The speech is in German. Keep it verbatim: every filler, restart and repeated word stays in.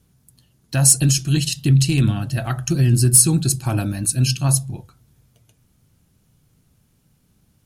Das entspricht dem Thema der aktuellen Sitzung des Parlaments in Straßburg.